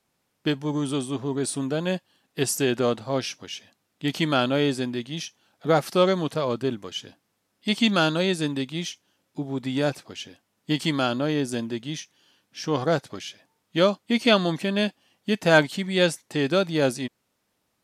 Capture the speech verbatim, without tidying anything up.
به بروز و ظهور رسوندن استعدادهاش باشه. یکی معنای زندگیش رفتار متعادل باشه. یکی معنای زندگیش عبودیت باشه. یکی معنای زندگیش شهرت باشه. یا یکی هم ممکنه یه ترکیبی از تعدادی از این